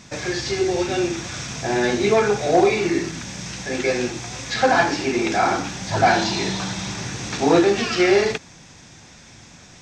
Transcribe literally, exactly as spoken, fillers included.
십칠구는 일월 오일 그러니까 첫 안식일입니다. 첫 안식일. 뭐든지 제